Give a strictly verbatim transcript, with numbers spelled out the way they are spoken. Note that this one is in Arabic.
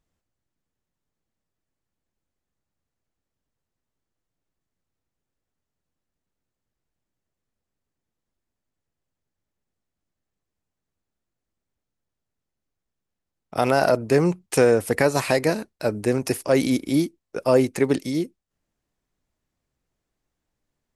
انا قدمت في كذا حاجه، قدمت في اي اي اي اي تريبل اي.